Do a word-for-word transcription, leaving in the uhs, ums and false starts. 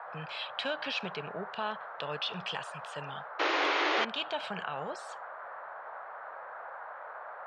Türkisch mit dem Opa, Deutsch im Klassenzimmer. Man geht davon aus,